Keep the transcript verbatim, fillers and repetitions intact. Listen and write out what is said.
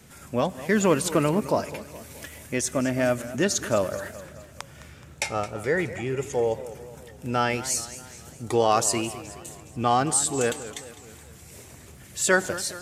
Well, here's what it's going to look like. It's going to have this color. Uh, a very beautiful, nice, glossy, non-slip surface.